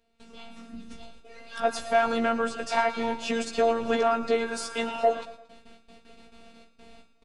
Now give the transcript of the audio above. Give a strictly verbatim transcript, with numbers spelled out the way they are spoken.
That's family members attacking accused killer Leon Davis in Holt.